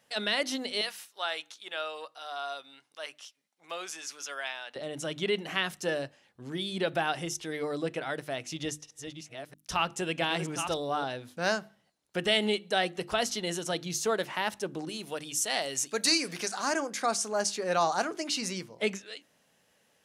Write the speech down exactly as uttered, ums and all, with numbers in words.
Imagine if, like, you know, um, like Moses was around, and it's like you didn't have to read about history or look at artifacts. You just, you just talk to the guy who was possible. still alive. Yeah. But then, it, like, the question is, it's like you sort of have to believe what he says. But do you? Because I don't trust Celestia at all. I don't think she's evil. Ex